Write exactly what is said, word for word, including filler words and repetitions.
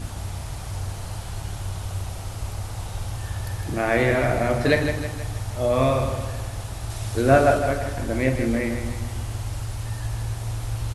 ما هي انا قلت لك. اه لا لا فاكر ده مية في المية.